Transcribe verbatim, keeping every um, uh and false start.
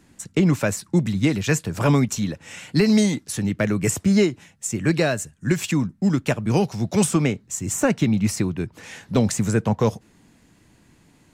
et nous fasse oublier les gestes vraiment utiles. L'ennemi, ce n'est pas l'eau gaspillée, c'est le gaz, le fioul ou le carburant que vous consommez. C'est ça qui émet du C O deux. Donc si vous êtes encore